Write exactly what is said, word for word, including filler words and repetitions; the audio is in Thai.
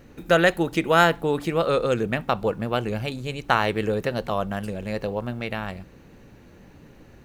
ตอนแรกกูคิดว่ากูคิดว่าเออเออหรือแม่งปรับบทไหมว่าหรือให้ยี่นี่ตายไปเลยตั้งแต่ตอนนั้นเหลืออะไรแต่ว่าแม่งไม่ได้